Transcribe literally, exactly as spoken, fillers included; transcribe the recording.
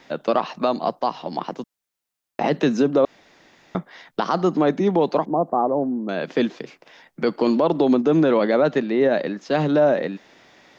تروح بقى مقطعهم وحاطط حته زبده لحد ما يطيبوا، وتروح مقطع عليهم فلفل. بتكون برضه من ضمن الوجبات اللي هي السهله، اللي